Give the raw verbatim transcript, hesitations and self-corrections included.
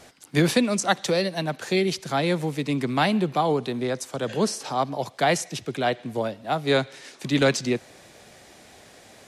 Wir befinden uns aktuell in einer Predigtreihe, wo wir den Gemeindebau, den wir jetzt vor der Brust haben, auch geistlich begleiten wollen. Ja, wir, für die Leute, die jetzt